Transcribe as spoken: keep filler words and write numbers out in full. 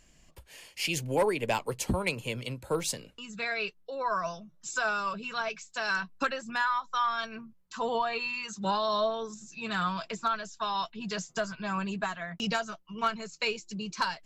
She's worried about returning him in person. He's very oral, so he likes to put his mouth on toys, walls, you know, it's not his fault. He just doesn't know any better. He doesn't want his face to be touched.